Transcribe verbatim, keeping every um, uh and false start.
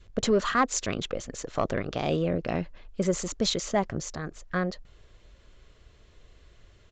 But to have had strange business at Fotheringay a year ago is a suspicious circumstance, and